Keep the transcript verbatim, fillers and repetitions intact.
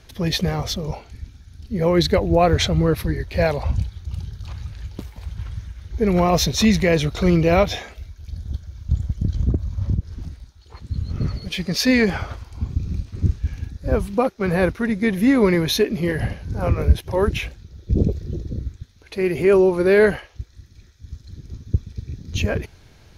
place now, so you always got water somewhere for your cattle. Been a while since these guys were cleaned out, but you can see Ev Buckman had a pretty good view when he was sitting here out on his porch. Potato Hill over there. Chet